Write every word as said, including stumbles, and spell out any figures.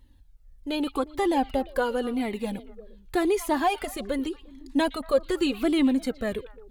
నేను కొత్త ల్యాప్టాప్ కావాలని అడిగాను కానీ సహాయక సిబ్బంది నాకు కొత్తది ఇవ్వలేమని చెప్పారు.